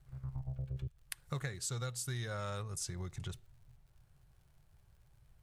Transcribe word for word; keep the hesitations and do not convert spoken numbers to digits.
Okay, so that's the, uh, let's see, we can just